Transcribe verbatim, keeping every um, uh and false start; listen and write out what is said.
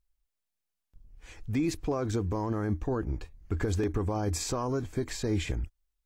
These plugs of bone are important because they provide solid fixation.